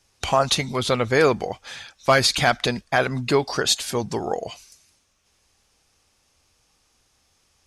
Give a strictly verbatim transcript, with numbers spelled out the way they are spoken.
Ponting was unavailable; vice-captain Adam Gilchrist filled the role.